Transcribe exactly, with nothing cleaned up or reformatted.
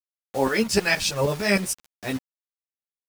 or international events and